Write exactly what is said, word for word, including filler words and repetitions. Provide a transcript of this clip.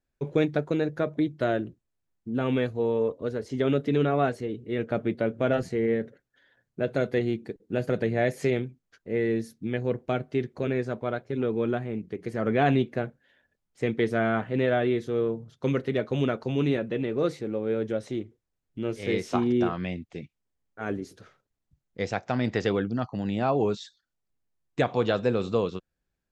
cuenta con el capital, la mejor, o sea, si ya uno tiene una base y el capital para hacer la estrategia, la estrategia de SEM, es mejor partir con esa para que luego la gente que sea orgánica se empieza a generar y eso se convertiría como una comunidad de negocio, lo veo yo así. No sé si... Exactamente. Ah, listo. Exactamente, se vuelve una comunidad, vos te apoyas de los dos.